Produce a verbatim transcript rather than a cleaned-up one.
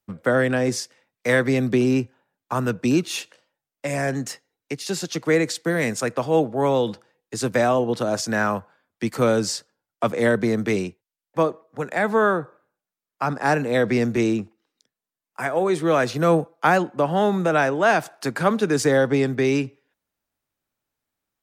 a very nice Airbnb on the beach. And it's just such a great experience. Like the whole world is available to us now because of Airbnb. But whenever I'm at an Airbnb, I always realize, you know, I the home that I left to come to this Airbnb,